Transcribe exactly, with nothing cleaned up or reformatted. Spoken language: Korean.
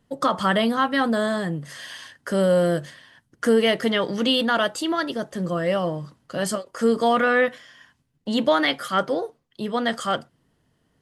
효과 발행하면은 그 그게 그냥 우리나라 티머니 같은 거예요. 그래서 그거를 이번에 가도 이번에 가